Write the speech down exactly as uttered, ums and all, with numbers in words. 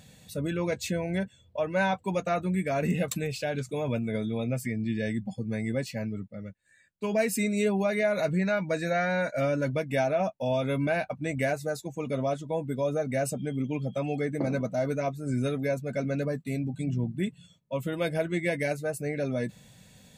सभी लोग अच्छे होंगे। और मैं आपको बता दूं कि गाड़ी अपने स्टार्ट इसको मैं बंद कर लूँ, वरना सीएनजी जाएगी बहुत महंगी भाई, छियानवे रुपए में। तो भाई सीन ये हुआ कि यार अभी ना बज रहा है लगभग ग्यारह और मैं अपनी गैस वैस को फुल करवा चुका हूँ, बिकॉज यार गैस अपनी बिल्कुल खत्म हो गई थी। मैंने बताया भी था आपसे, रिजर्व गैस में कल मैंने भाई तीन बुकिंग झोंक दी और फिर मैं घर भी गया, गैस वैस नहीं डलवाई।